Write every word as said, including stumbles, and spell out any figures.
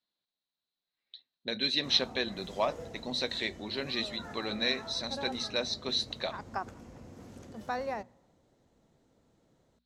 La deuxième chapelle de droite est consacrée au jeune jésuite polonais saint Stanislas Kostka.